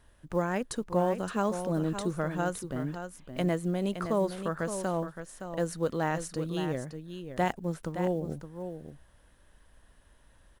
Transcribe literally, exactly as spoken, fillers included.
Bride took all the house linen to her husband, and as many clothes for herself as would last a year. That was the rule.